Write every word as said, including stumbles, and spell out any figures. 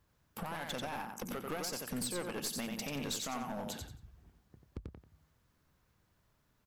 Prior to that, the Progressive Conservatives maintained a stronghold.